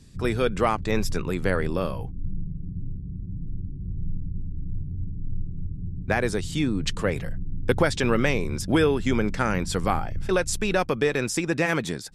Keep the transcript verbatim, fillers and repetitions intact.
Likelihood dropped instantly very low. That is a huge crater. The question remains, will humankind survive? Let's speed up a bit and see the damages.